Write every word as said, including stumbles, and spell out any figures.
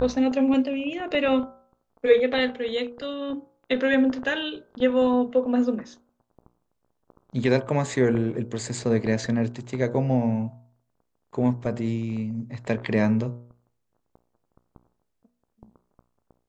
cosas en otros momentos de mi vida, pero, pero ya para el proyecto, el propiamente tal, llevo poco más de un mes. ¿Y qué tal cómo ha sido el, el proceso de creación artística? ¿Cómo, cómo es para ti estar creando?